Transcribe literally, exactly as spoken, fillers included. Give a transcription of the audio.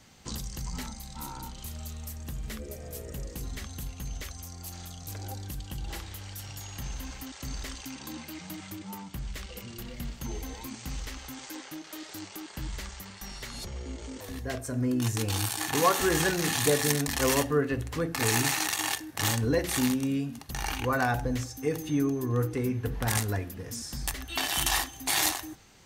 That's amazing. The water isn't getting evaporated quickly. And let's see what happens if you rotate the pan like this.